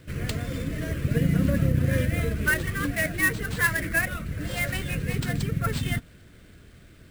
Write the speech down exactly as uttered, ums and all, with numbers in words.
माझं नाव प्रज्ञा अशोक सावरकर, मी M A लिटरेचरची first year